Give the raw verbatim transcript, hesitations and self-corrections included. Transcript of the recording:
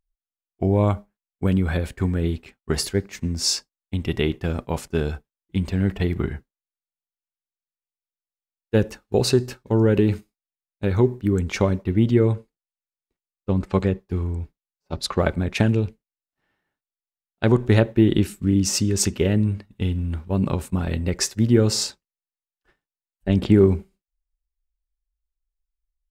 or when you have to make restrictions in the data of the internal table. That was it already. I hope you enjoyed the video. Don't forget to subscribe my channel. I would be happy if we see us again in one of my next videos. Thank you.